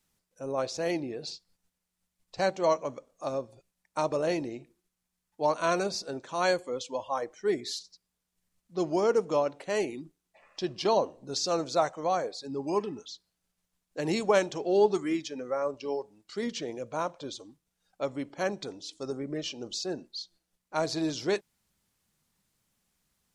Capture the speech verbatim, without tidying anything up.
and Lysanias, tetrarch of, of Abilene, while Annas and Caiaphas were high priests, the word of God came to John, the son of Zacharias, in the wilderness. And he went to all the region around Jordan, preaching a baptism of repentance for the remission of sins, as it is written